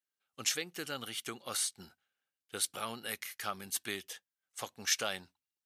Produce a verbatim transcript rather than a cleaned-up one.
und schwenkte dann Richtung Osten. Das Brauneck kam ins Bild, Fockenstein,